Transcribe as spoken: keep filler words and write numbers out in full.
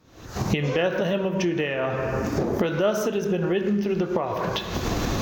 in Bethlehem of Judea, for thus it has been written through the prophet,